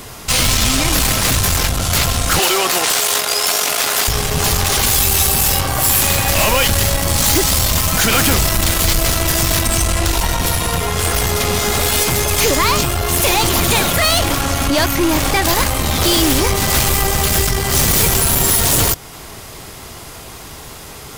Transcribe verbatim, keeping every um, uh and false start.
れはどうだ。甘い。砕けろ。くらえ。正義絶対。よくやったわ。いいね。